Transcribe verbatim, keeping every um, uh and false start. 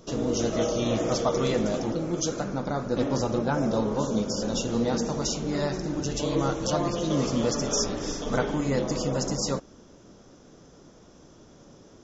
Budżet, jaki rozpatrujemy, ten budżet tak naprawdę poza drogami do obwodnic naszego miasta właściwie w tym budżecie nie ma żadnych innych inwestycji. Brakuje tych inwestycji,